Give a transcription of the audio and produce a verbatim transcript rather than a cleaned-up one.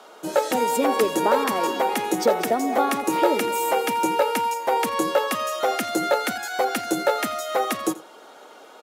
Presented by Jagdamba Films.